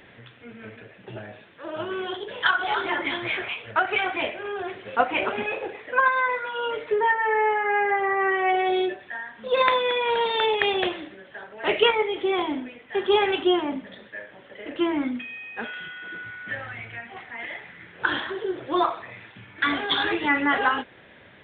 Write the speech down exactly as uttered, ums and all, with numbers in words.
Mm-hmm. Nice. Okay, okay, okay, okay, okay, okay, okay. Mommy slide! Yay! Again, again, again, again, again. Okay. Well, I'm sorry I'm not long.